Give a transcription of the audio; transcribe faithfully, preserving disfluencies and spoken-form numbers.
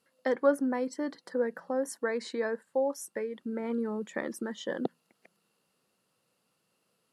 It was mated to a close-ratio four-speed manual transmission.